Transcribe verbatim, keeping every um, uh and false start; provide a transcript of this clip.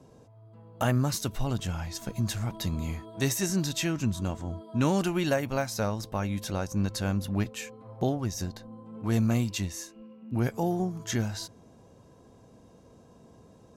I must apologise for interrupting you. This isn't a children's novel, nor do we label ourselves by utilising the terms witch or wizard. We're mages. We're all just